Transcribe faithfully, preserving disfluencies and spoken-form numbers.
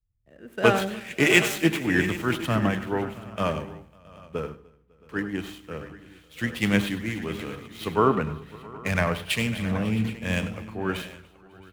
So, But it's it's it's weird. The first time I drove uh, the previous uh, street team S U V was a Suburban, and I was changing lanes, and of course